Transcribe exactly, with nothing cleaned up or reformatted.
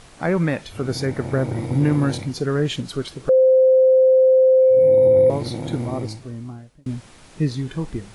I omit, for the sake of brevity, the numerous considerations which the falls too modestly, in my opinion, his utopia.